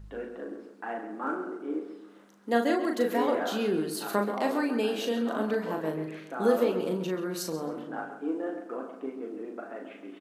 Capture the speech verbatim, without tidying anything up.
Now there were devout Jews from every nation under heaven living in Jerusalem.